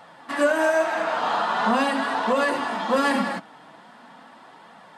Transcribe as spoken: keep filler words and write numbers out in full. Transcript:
Ơi, ơi, ơi.